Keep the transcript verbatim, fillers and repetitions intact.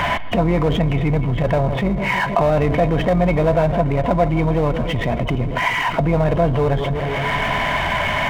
जब ये क्वेश्चन किसी ने पूछा था मुझसे, और इनफैक्ट उस टाइम मैंने गलत आंसर दिया था, बट ये मुझे बहुत अच्छे से आता है। ठीक है, अभी हमारे पास दो रेस्ट